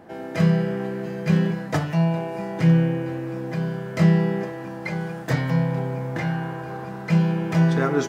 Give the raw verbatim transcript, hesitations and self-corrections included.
I'm just